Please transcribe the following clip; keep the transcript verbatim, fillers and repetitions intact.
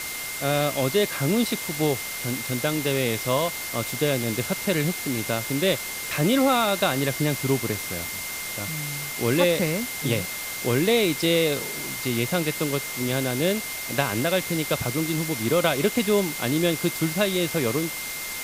어, 어제 강훈식 후보 전, 전당대회에서 어, 주자였는데 사퇴를 했습니다. 근데 단일화가 아니라 그냥 드롭을 했어요. 그러니까 음, 원래 사퇴? 예. 원래 이제, 이제 예상됐던 것 중에 하나는 나 안 나갈 테니까 박용진 후보 밀어라 이렇게 좀 아니면 그 둘 사이에서 여론